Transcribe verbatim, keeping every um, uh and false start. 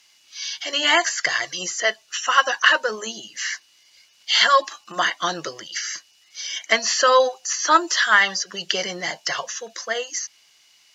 And he asked God, and he said, Father, I believe. Help my unbelief. And so sometimes we get in that doubtful place.